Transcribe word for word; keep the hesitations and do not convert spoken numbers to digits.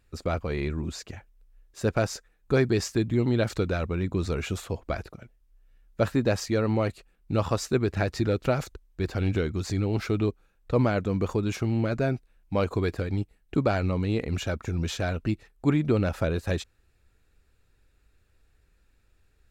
از وقایع روز کرد. سپس گاهی به استودیو میرفت تا درباره گزارش صحبت کنه. وقتی دستیار مایک ناخواسته به تعطیلات رفت، بتانی جایگزین اون شد و تا مردم به خودشون اومدن، مایک و بتانی تو برنامه امشب جنوب شرقی گروهی دو نفره تشکیل